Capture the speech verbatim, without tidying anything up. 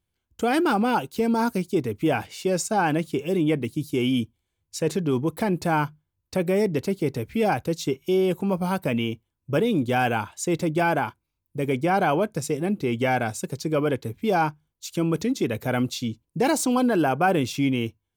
To ai mama ke ma haka kike tafiya, shi yasa nake irin yadda kike yi. Sai ta dubi kanta, ta ga yadda take tafiya ta ce, eh kuma fa haka ne, bari in gyara, sai ta gyara. Daga gyarawarta sai ɗanta ya gyara suka ci gaba da tafiya cikin mutunci da karamci. Darasin wannan labarin shi ne,